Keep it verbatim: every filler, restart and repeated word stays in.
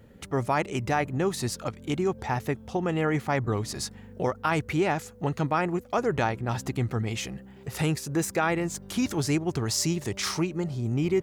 to provide a diagnosis of idiopathic pulmonary fibrosis, or I P F, when combined with other diagnostic information. Thanks to this guidance, Keith was able to receive the treatment he needed